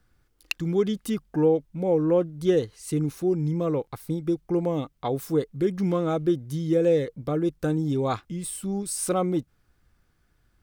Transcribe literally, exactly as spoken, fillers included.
Tumodi ti klɔ mɔ lɔ diɛ senufo nima lɔ afin be kloma awufuɛ be juma ŋa be di yɛlɛ balwe tani yewa isu sran mate.